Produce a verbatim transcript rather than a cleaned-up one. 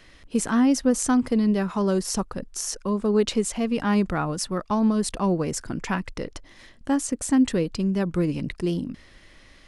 His eyes were sunken in their hollow sockets, over which his heavy eyebrows were almost always contracted, thus accentuating their brilliant gleam.